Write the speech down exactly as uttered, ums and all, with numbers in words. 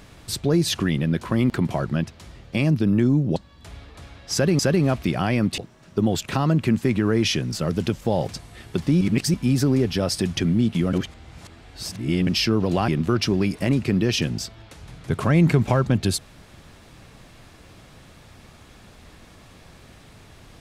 display screen in the crane compartment, and the new setting setting up the I M T. The most common configurations are the default, but these are easily adjusted to meet your needs and ensure reliability in virtually any conditions. The crane compartment display